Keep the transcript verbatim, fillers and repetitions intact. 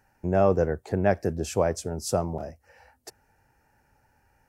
know that are connected to Schweitzer in some way.